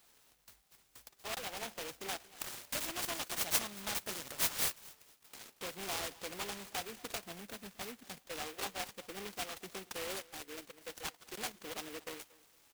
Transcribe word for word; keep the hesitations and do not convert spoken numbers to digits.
Ahora vamos a decir, ¿qué son las personas más peligrosas? Pues mira, tenemos las estadísticas, hay muchas estadísticas, pero algunas de las que tenemos las dicen que evidentemente es la seguramente que